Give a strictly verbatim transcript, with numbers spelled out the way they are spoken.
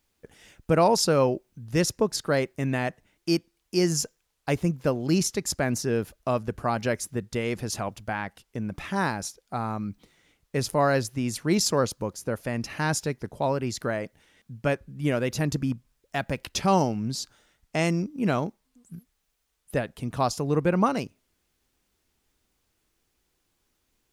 But also, this book's great in that it is, I think, the least expensive of the projects that Dave has helped back in the past. Um, as far as these resource books, they're fantastic. The quality's great. But, you know, they tend to be epic tomes and, you know, that can cost a little bit of money.